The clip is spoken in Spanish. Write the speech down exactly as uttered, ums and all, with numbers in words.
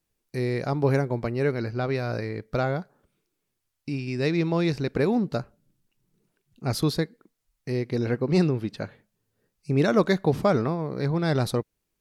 Eh, ambos eran compañeros en el Slavia de Praga. Y David Moyes le pregunta a Souček eh, que le recomienda un fichaje. Y mirá lo que es Koufal, ¿no? Es una de las sorpresas.